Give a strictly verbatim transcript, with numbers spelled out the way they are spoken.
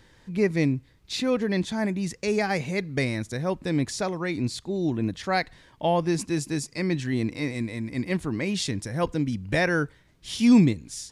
giving children in China these A I headbands to help them accelerate in school and to track all this this this imagery and, and, and, and information to help them be better humans.